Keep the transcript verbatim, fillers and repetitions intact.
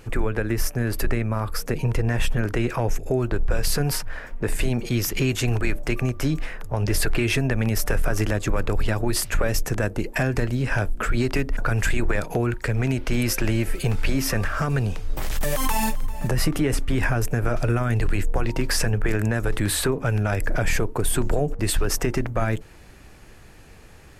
To all the listeners, today marks the International Day of Older Persons. The theme is Aging with Dignity. On this occasion, the Minister Fazila Djouadoriarou stressed that the elderly have created a country where all communities live in peace and harmony. The City S P has never aligned with politics and will never do so, unlike Ashok Subro. This was stated by